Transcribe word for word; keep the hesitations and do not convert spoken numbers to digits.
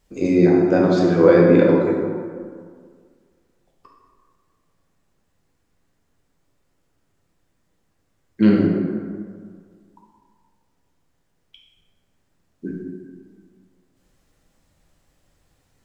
ايه عندها نفس الهواية دي او كده؟ امم.